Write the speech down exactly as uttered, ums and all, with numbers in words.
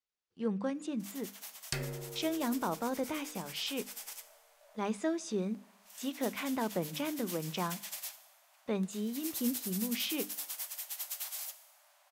用关键字生养宝宝的大小事来搜寻，即可看到本站的文章。本集音频题目是